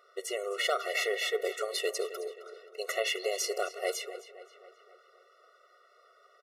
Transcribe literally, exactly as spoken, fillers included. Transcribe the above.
进入上海市市北中学就读，并开始练习打排球。